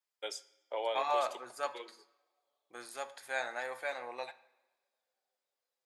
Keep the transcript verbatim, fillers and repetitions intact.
بس هو اه البوست بالظبط. بالظبط فعلا، ايوه فعلا والله.